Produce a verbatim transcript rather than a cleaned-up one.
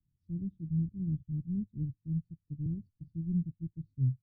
S'ha de sotmetre a les normes i als plans sectorials que siguin d'aplicació.